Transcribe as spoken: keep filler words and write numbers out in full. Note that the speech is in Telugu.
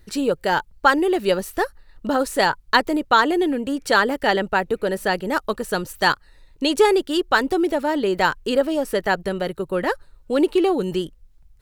ఖిల్జీ యొక్క పన్నుల వ్యవస్థ బహుశా అతని పాలన నుండి చాలా కాలం పాటు కొనసాగిన ఒక సంస్థ, నిజానికి పంతొమ్మిదవ లేదా ఇరవయ్యవ శతాబ్దం వరకు కూడా ఉనికిలో ఉంది.